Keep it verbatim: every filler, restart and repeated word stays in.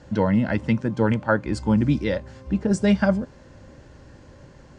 Dorney. I think that Dorney Park is going to be it because they have